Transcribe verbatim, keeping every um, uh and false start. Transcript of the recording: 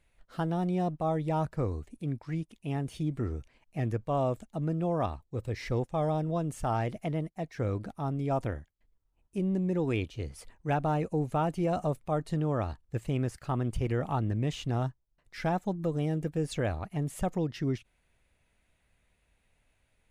Hananiah bar Yaakov in Greek and Hebrew, and above a menorah with a shofar on one side and an etrog on the other. In the Middle Ages, Rabbi Ovadia of Bartanura, the famous commentator on the Mishnah, traveled the land of Israel, and several Jewish